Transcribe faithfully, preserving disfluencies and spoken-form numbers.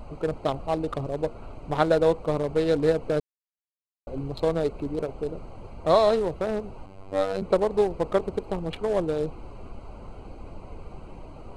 ممكن افتح محل كهرباء، محل ادوات كهربية اللي هي بتاعت المصانع الكبيرة وكده. اه ايوه فاهم. فانت برضو فكرت تفتح مشروع ولا ايه؟